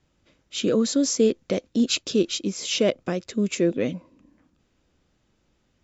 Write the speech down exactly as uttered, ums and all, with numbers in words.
she also said that each cage is shared by two children